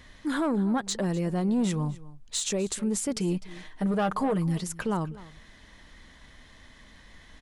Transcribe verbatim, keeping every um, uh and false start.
Home much earlier than usual, straight from the city and without calling at his club.